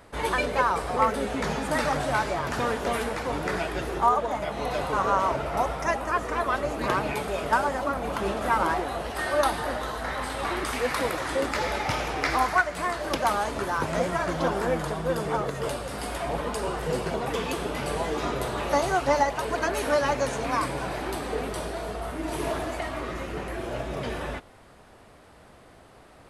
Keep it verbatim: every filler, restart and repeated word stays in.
按照哦，你这个去哪里啊？sorry sorry， 哦 OK， 好好好，我看他开完了一堂，然后再帮你停下来，不用。结束了，结束了。哦，帮你看路障而已啦，等一下整个整个的上去。等一会可以来，我等你回来就行了。